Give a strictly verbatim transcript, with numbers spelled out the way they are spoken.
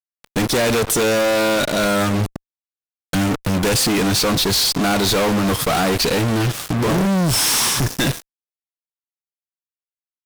Denk jij dat uh, um, een Bessie en een Sanchez na de zomer nog voor Ajax één voetballen?